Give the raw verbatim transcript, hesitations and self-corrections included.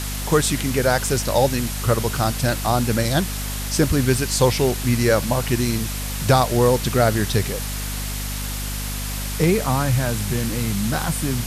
Of course, you can get access to all the incredible content on demand. Simply visit social media marketing dot world to grab your ticket. A I has been a massive